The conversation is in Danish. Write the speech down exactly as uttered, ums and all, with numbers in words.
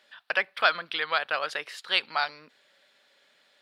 Og der tror jeg, man glemmer, at der også er ekstremt mange